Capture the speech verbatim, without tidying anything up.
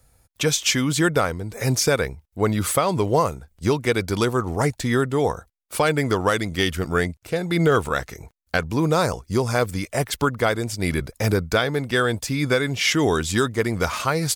Just choose your diamond and setting. When you've found the one, you'll get it delivered right to your door. Finding the right engagement ring can be nerve-wracking. At Blue Nile, you'll have the expert guidance needed and a diamond guarantee that ensures you're getting the highest